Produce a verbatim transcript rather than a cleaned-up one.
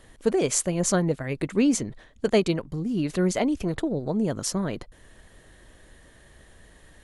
For this they assign the very good reason that they do not believe there is anything at all on the other side.